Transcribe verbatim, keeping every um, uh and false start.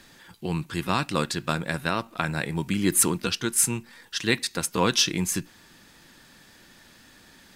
Um Privatleute beim Erwerb einer Immobilie zu unterstützen, schlägt das Deutsche Institut